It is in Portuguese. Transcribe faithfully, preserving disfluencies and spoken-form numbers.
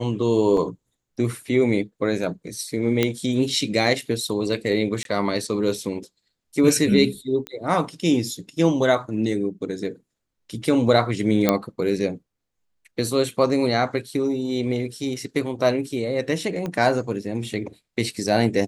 do, do filme, por exemplo. Esse filme meio que instigar as pessoas a quererem buscar mais sobre o assunto. Que você vê Uhum. aquilo, ah, o que que é isso? O que que é um buraco negro, por exemplo? O que que é um buraco de minhoca, por exemplo? Pessoas podem olhar para aquilo e meio que se perguntarem o que é, e até chegar em casa, por exemplo, chegar, pesquisar na internet.